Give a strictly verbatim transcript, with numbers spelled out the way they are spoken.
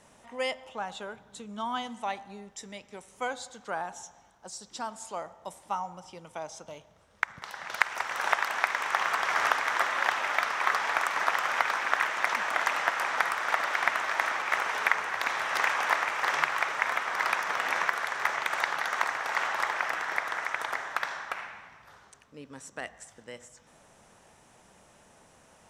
Great pleasure to now invite you to make your first address as the Chancellor of Falmouth University. Need my specs for this.